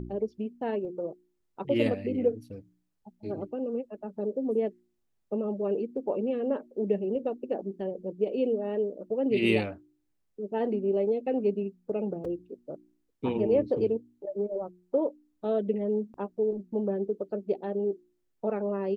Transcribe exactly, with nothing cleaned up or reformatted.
harus bisa gitu. Aku yeah, sempat bingung. Yeah, yeah. Apa namanya, atasanku melihat kemampuan itu, kok ini anak udah ini tapi nggak bisa kerjain kan. Aku kan jadi yeah. gak, kan dinilainya kan jadi kurang baik gitu. Oh, akhirnya seiring berjalannya waktu uh, dengan aku membantu pekerjaan orang lain